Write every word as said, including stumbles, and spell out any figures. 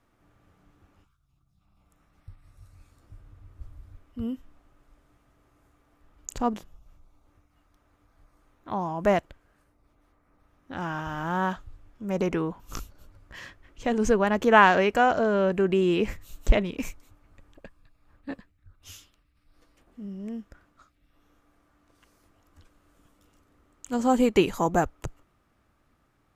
หืมชอบอ๋อแบดอ่าไม่ได้ดู แค่รู้สึกว่านักกีฬาเอ้ยก็เออดูดี แค่นี้อืมแล้วสถิติเขาแบบ